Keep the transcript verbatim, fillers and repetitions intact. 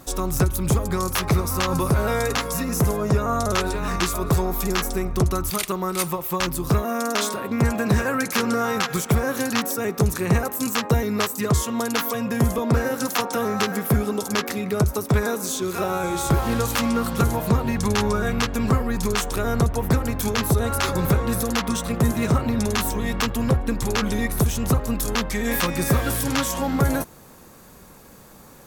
Stand selbst im Jogger zur Klasse, aber ey, sie ist loyal. Ich vertrau auf ihr Instinkt und als Vater meiner Waffe also rein. Steigen in den Hurricane ein, durchquere die Zeit, unsere Herzen sind ein. Lass die Asche meine Feinde über Meere verteilen, denn wir führen noch mehr Kriege als das persische Reich. Wir lassen die Nacht lang auf Malibu hängen, mit dem Rary durchbrennen, ab auf Garnitur und Sex. Und wenn die Sonne durchdringt in die Honeymoon Suite und du nackt im Pool liegst zwischen Satz und Türkei, vergiss alles um mich rum, meine